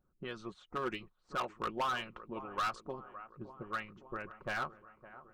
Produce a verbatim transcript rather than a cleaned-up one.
He is a sturdy, self-reliant little rascal, is the range-bred calf.